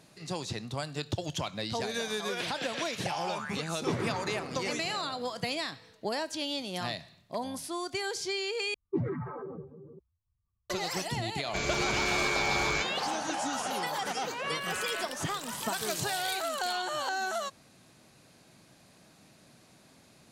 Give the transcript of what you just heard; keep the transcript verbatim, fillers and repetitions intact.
肉前突然就偷转了一下，对对对对，他人未调了，也很漂亮。也没有啊，我等一下，我要建议你哦，往事就是这个就涂掉了。这是姿势，那个是那个是一种唱法。